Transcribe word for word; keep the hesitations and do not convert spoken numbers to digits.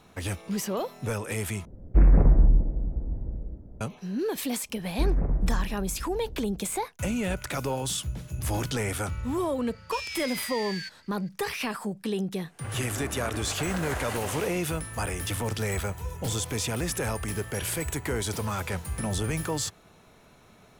Hoezo? Wel, Evie. Ja? Mm, een flesje wijn. Daar gaan we eens goed mee klinken, hè? En je hebt cadeaus voor het leven. Wow, een koptelefoon. Maar dat gaat goed klinken. Geef dit jaar dus geen leuk cadeau voor even, maar eentje voor het leven. Onze specialisten helpen je de perfecte keuze te maken. In onze winkels